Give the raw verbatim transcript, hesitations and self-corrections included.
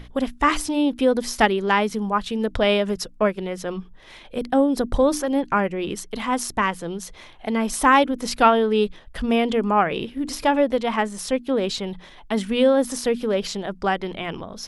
What a fascinating field of study lies in watching the play of its organism. It owns a pulse and an arteries, it has spasms, and I side with the scholarly Commander Maury, who discovered that it has a circulation as real as the circulation of blood in animals.